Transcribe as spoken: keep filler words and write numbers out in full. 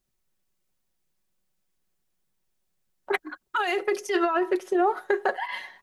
Ouais, effectivement, effectivement.